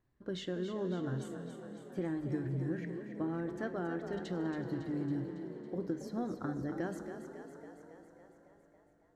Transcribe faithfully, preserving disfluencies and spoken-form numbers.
Başarılı olamaz. Tren görünür, bağırta bağırta çalar düdüğünü. O da son anda gaz